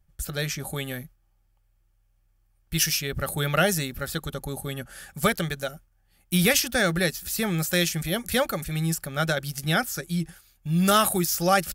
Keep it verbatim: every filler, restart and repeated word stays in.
страдающие хуйней. Пишущие про хуемрази и про всякую такую хуйню. В этом беда. И я считаю, блядь, всем настоящим фем- фемкам, феминисткам надо объединяться и нахуй слать в